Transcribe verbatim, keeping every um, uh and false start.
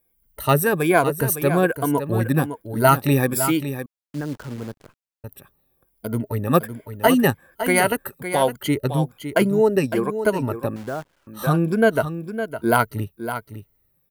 ꯊꯥꯖꯕ ꯌꯥꯕ ꯀꯁꯇꯃꯔ ꯑꯃ ꯑꯣꯏꯗꯨꯅ ꯂꯥꯛꯂꯤ ꯍꯥꯏꯕꯁꯤ ꯅꯪ ꯈꯪꯕ ꯅꯠꯇ꯭ꯔꯥ? ꯑꯗꯨꯝ ꯑꯣꯏꯅꯃꯛ, ꯑꯩꯅ ꯀꯌꯥꯔꯛ ꯄꯥꯎ-ꯆꯦ ꯑꯗꯨ ꯑꯩꯉꯣꯟꯗ ꯌꯧꯔꯛꯇꯕ ꯃꯇꯝꯗ ꯍꯪꯗꯨꯅꯗ ꯂꯥꯛꯂꯤ꯫